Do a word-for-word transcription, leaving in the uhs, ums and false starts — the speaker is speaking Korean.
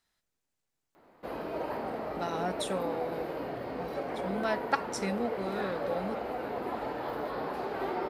맞아. 맞아. 정말 딱 제목을 너무